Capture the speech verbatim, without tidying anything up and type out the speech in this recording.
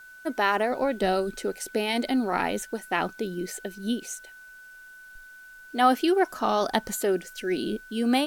the batter or dough to expand and rise without the use of yeast. Now, if you recall episode three, you may